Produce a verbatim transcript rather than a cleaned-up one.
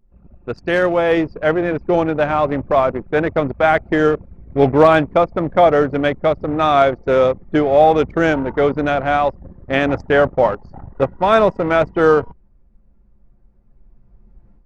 the stairways, everything that's going into the housing project. Then it comes back here. We'll grind custom cutters and make custom knives to do all the trim that goes in that house and the stair parts. The final semester